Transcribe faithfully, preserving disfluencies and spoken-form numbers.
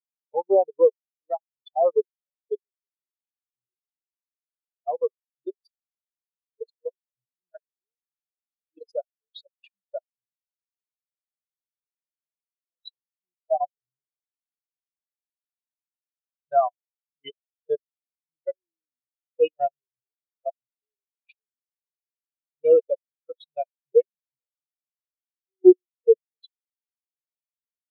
Overall, the book got Harvard. Harvard. It's book. It's that first section. That now, we if you played around with notice that the person that waiting for it is